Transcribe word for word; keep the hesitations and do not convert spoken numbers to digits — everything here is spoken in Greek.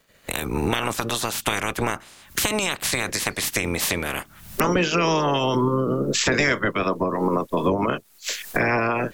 Ε, μάλλον θέτοντας το ερώτημα, ποια είναι η αξία της επιστήμης σήμερα? Νομίζω σε δύο επίπεδα μπορούμε να το δούμε. Ε,